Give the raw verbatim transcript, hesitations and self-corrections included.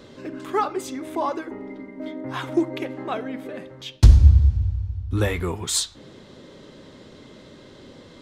I promise you, Father, I will get my revenge. Legos.